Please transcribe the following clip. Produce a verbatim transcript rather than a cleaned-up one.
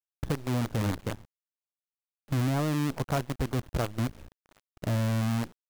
przed wyłączeniem się. Nie miałem okazji tego sprawdzić.